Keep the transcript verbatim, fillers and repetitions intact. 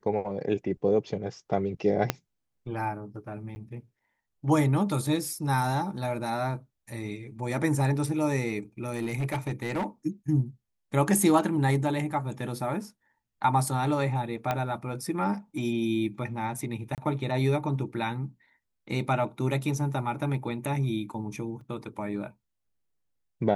como el tipo de opciones también que hay. Claro, totalmente. Bueno, entonces nada, la verdad, eh, voy a pensar entonces lo de lo del eje cafetero. Creo que sí voy a terminar yendo al eje cafetero, ¿sabes? Amazonas lo dejaré para la próxima y pues nada, si necesitas cualquier ayuda con tu plan eh, para octubre aquí en Santa Marta, me cuentas y con mucho gusto te puedo ayudar.